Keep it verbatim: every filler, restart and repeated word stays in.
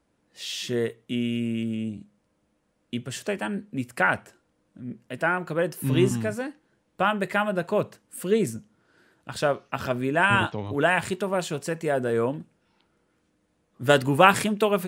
שהיא היא פשוט הייתה נתקעת. הייתה מקבלת פריז mm. כזה, פעם בכמה דקות, פריז. עכשיו, החבילה אולי הכי טובה שהוצאתי עד היום, והתגובה הכי מטורפת